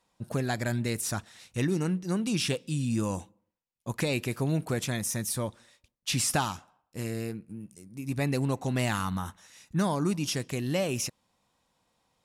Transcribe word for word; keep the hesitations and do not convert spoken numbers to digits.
quella grandezza, e lui non, non dice io, ok, che comunque, cioè nel senso ci sta, eh, dipende uno come ama, no, lui dice che lei si